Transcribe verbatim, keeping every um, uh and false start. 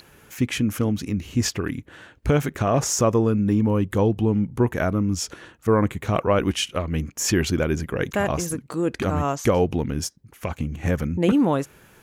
fiction films in history. Perfect cast: Sutherland, Nimoy, Goldblum, Brooke Adams, Veronica Cartwright, which, I mean, seriously, that is a great that cast. That is a good I cast. Mean, Goldblum is fucking heaven. Nimoy's